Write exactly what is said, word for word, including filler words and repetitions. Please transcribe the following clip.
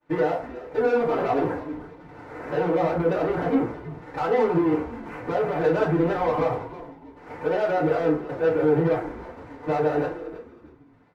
هي ابن محمد عبد الحكيم لأن الله عز وجل عزيز حكيم عليم به ويصلح للناس بما أمره. فلهذا بأن السادة الهجرة بعد أن